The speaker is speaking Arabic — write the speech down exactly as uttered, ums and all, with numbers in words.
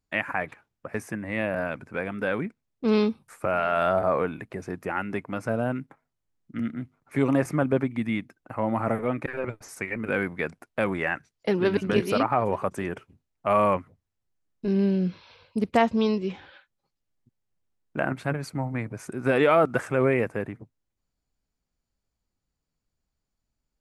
اي حاجه بحس ان هي بتبقى جامده قوي. امم. فهقول لك يا ستي، عندك مثلا م- م. في اغنيه اسمها الباب الجديد، هو مهرجان كده بس جامد قوي بجد قوي يعني. الباب بالنسبه لي الجديد. بصراحه هو خطير. اه. امم. دي بتاعت مين دي؟ لا انا مش عارف اسمهم ايه، بس زي اه الدخلويه تقريبا.